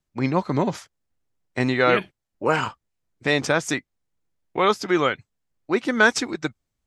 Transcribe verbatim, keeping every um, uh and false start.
we knock them off. And you go, yeah. wow, fantastic. What else did we learn? We can match it with the